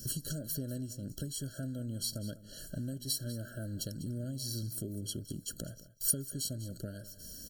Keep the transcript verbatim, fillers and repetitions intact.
If you can't feel anything, place your hand on your stomach and notice how your hand gently rises and falls with each breath. Focus on your breath.